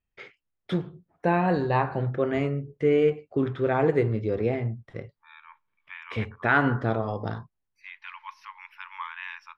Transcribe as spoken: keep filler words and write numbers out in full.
tutta la componente culturale del Medio Oriente, Vero, vero, che è tanta roba. sì, te lo posso confermare